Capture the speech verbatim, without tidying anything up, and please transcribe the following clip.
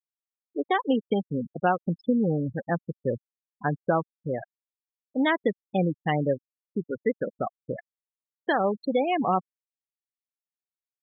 It got me thinking about continuing her emphasis on self-care, and not just any kind of superficial self-care. So today I'm off